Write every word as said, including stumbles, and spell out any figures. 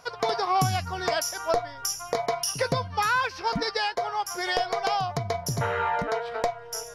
বুঝ হয় এখনই এসে পড়বে, কিন্তু মা সত্যি যে এখনো ফিরে এলো না।